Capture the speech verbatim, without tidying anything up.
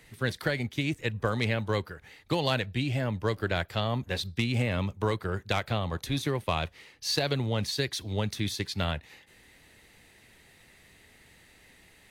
Your friends Craig and Keith at Birmingham Broker. Go online at b ham broker dot com. That's b ham broker dot com or two oh five, seven one six, one two six nine.